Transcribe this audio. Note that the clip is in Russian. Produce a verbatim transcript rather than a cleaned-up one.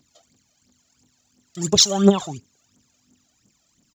Ну пошла нахуй!